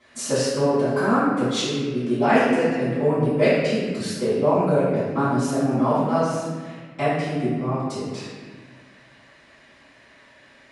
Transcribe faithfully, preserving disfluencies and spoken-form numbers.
The stored account that she will be delighted and only begged him to stay longer at Anna Semyonovna's, and he departed.